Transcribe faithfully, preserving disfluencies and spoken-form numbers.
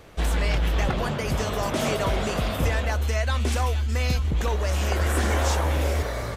That one day they'll all hate on me. Found out that I'm dope, man. Go ahead and snitch on me.